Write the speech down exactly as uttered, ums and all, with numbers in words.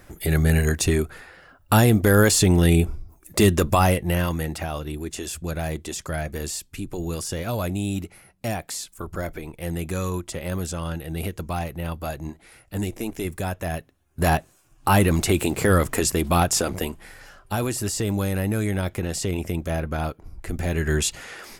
in a minute or two. I embarrassingly did the buy it now mentality, which is what I describe as people will say, oh, I need X for prepping. And they go to Amazon and they hit the buy it now button and they think they've got that that item taken care of because they bought something. I was the same way, and I know you're not going to say anything bad about competitors.